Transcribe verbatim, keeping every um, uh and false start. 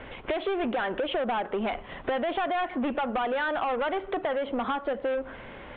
कृषि विज्ञान के शोधार्थी हैं। प्रदेशाध्यक्ष दीपक बालियान और वरिष्ठ प्रदेश महासचिव